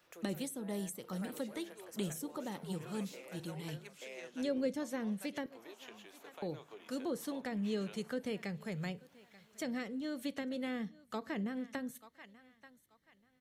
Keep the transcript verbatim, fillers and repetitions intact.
Bài viết sau đây sẽ có những phân tích để giúp các bạn hiểu hơn về điều này. Nhiều người cho rằng vitamin cứ bổ sung càng nhiều thì cơ thể càng khỏe mạnh. Chẳng hạn như vitamin A có khả năng tăng